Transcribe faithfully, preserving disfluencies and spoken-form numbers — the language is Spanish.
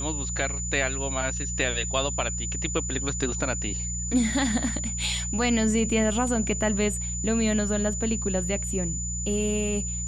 podemos buscarte algo más este, adecuado para ti. ¿Qué tipo de películas te gustan a ti? Bueno, sí, tienes razón que tal vez lo mío no son las películas de acción. Eh,